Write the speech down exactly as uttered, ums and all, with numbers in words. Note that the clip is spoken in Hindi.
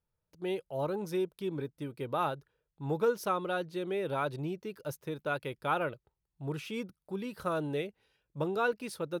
में औरंगज़ेब की मृत्यु के बाद मुगल साम्राज्य में राजनीतिक अस्थिरता के कारण मुर्शीद कुली खान ने बंगाल की स्वतंत्रता की मांग की।